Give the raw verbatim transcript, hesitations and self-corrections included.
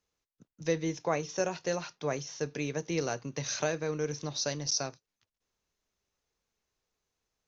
Fe fydd gwaith yr adeiladwaith y brif adeilad yn dechrau o fewn yr wythnosau nesaf.